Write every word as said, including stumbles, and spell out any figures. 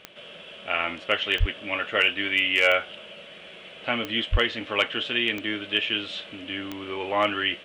um, especially if we want to try to do the uh, time of use pricing for electricity and do the dishes and do the laundry